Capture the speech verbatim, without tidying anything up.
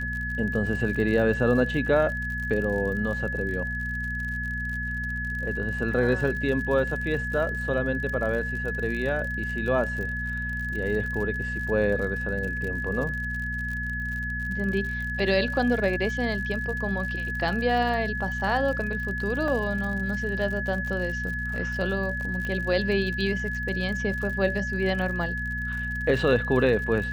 Entonces él quería besar a una chica, pero no se atrevió. Entonces él regresa el tiempo a esa fiesta solamente para ver si se atrevía y si lo hace. Y ahí descubre que sí puede regresar en el tiempo, ¿no? Entendí. Pero él cuando regresa en el tiempo como que cambia el pasado, cambia el futuro, o no, no se trata tanto de eso. Es solo como que él vuelve y vive esa experiencia y después vuelve a su vida normal. Eso descubre después.